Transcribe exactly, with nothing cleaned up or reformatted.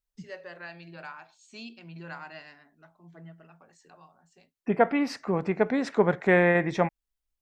utile per migliorarsi e migliorare la compagnia per la quale si lavora, sì. Ti capisco, ti capisco perché diciamo